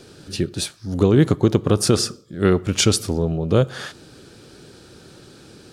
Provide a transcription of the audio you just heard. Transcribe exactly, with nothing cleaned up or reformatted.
То есть в голове какой-то процесс предшествовал ему, да.